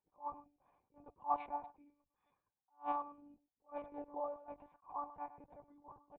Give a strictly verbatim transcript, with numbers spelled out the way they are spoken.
on in the podcast team. Um, like as well, I just contacted everyone, like